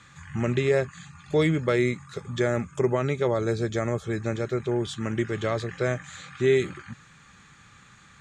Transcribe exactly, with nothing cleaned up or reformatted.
मंडी है। कोई भी भाई कुर्बानी के हवाले से जानवर ख़रीदना चाहते हैं तो उस मंडी पे जा सकता है। ये